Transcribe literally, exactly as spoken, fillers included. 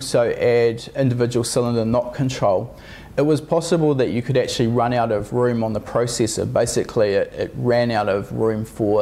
So add individual cylinder knock control. It was possible that you could actually run out of room on the processor. Basically, it, it ran out of room for